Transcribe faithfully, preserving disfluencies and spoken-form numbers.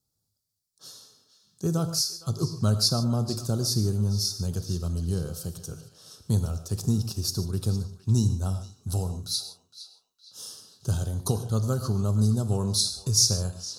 Det är dags att uppmärksamma digitaliseringens negativa miljöeffekter, menar teknikhistorikern Nina Worms. Det här är en kortad version av Nina Worms essä